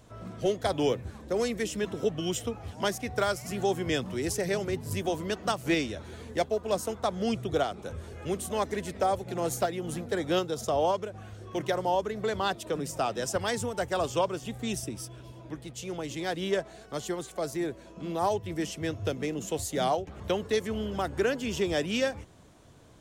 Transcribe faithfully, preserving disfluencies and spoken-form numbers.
Roncador. Então é um investimento robusto, mas que traz desenvolvimento. Esse é realmente desenvolvimento na veia. E a população está muito grata. Muitos não acreditavam que nós estaríamos entregando essa obra, porque era uma obra emblemática no estado. Essa é mais uma daquelas obras difíceis, porque tinha uma engenharia, nós tivemos que fazer um alto investimento também no social. Então teve uma grande engenharia.